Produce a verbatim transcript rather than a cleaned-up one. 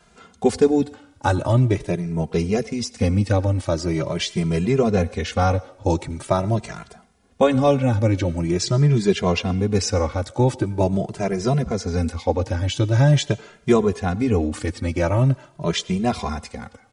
گفته بود الان بهترین موقعیتی است که میتوان فضای آشتی ملی را در کشور حکم فرما کرد. با این حال رهبر جمهوری اسلامی روز چهارشنبه به صراحت گفت با معترضان پس از انتخابات هشتاد و هشت یا به تعبیر او فتنه‌گران آشتی نخواهد کرد.